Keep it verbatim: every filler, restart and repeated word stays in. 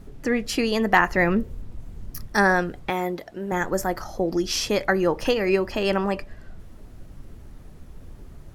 threw Chewie in the bathroom. Um, and Matt was like, holy shit, are you okay? Are you okay? And I'm like,